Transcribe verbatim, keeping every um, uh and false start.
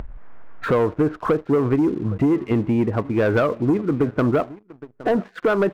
So if this quick little video did indeed help you guys out, leave it a big thumbs up and subscribe my